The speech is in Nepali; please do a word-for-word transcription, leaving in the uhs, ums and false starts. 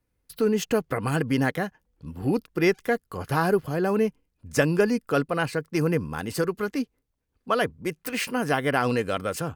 वस्तुनिष्ठ प्रमाणबिनाका भूतप्रेतका कथाहरू फैलाउने जङ्गली कल्पनाशक्ति हुने मानिसहरूप्रति मलाई वितृष्णा जागेर आउने गर्दछ।